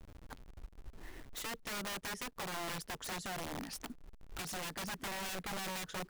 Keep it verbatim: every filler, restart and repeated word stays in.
Syyttäjä vaatii sakkorangaistuksen syrjinnästä. Asiaa käsitellään Kymenlaakson